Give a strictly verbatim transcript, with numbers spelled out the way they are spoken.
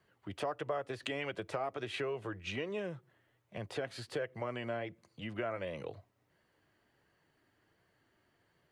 We talked about this game at the top of the show. Virginia and Texas Tech Monday night. You've got an angle.